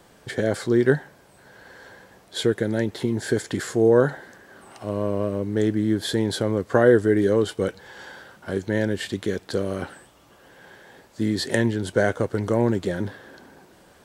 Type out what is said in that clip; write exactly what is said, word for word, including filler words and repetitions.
half liter, circa nineteen fifty-four. Uh, maybe you've seen some of the prior videos, but I've managed to get uh, these engines back up and going again.